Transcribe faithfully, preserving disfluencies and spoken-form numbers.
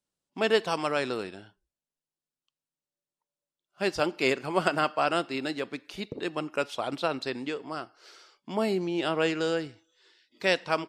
ไม่ได้ทำอะไรเลยนะให้สังเกตคำว่าอานาปานสตินะอย่าไปคิดได้มันกระสานสั้นเส้นเยอะมากไม่มีอะไรเลยแค่ท